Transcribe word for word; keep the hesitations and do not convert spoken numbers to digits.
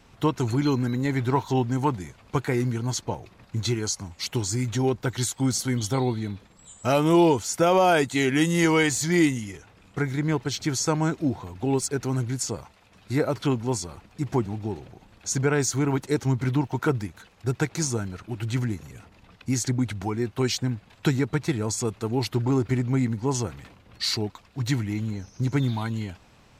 Кто-то вылил на меня ведро холодной воды, пока я мирно спал. Интересно, что за идиот так рискует своим здоровьем? «А ну, вставайте, ленивые свиньи!» Прогремел почти в самое ухо голос этого наглеца. Я открыл глаза и поднял голову, собираясь вырвать этому придурку кадык, да так и замер от удивления. Если быть более точным, то я потерялся от того, что было перед моими глазами. Шок, удивление, непонимание.